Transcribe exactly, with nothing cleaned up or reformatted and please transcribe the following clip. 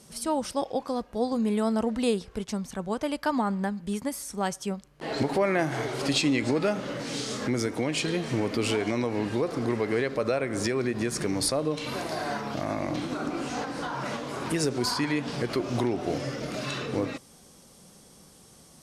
Все ушло около полумиллиона рублей, причем сработали командно, бизнес с властью. Буквально в течение года мы закончили, вот уже на Новый год, грубо говоря, подарок сделали детскому саду э, и запустили эту группу. Вот.